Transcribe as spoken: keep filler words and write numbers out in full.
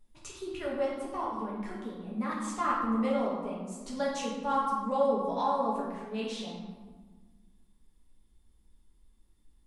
To keep your wits about you in cooking and not stop in the middle of things, to let your thoughts rove all over creation.